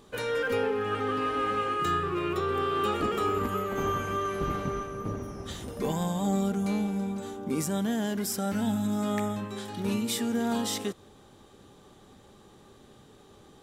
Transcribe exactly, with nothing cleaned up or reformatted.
بارون میزنه رو سرم میشوره عشق